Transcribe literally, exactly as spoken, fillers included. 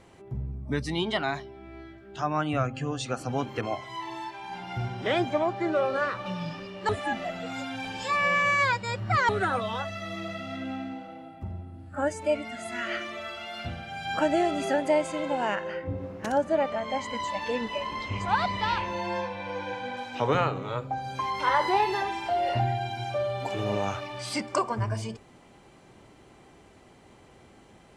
別にいいんじゃない？たまには教師がサボっても。免許持ってんだろうな。どうすんだって。いやー、出た。そうだろ？こうしてるとさ、この世に存在するのは青空と私たちだけみたいな気がして。ちょっと！食べないのね。食べます。このまま。すっごくお腹空いて。